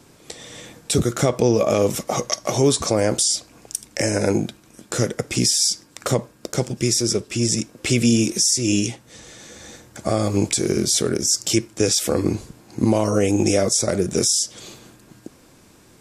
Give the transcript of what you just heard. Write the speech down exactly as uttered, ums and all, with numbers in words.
Took a couple of hose clamps and cut a piece, couple pieces of P V C um, to sort of keep this from marring the outside of this